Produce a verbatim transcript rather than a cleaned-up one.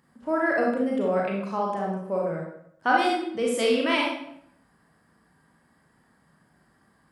The porter opened the door and called down the corridor. "Come in, they say you may."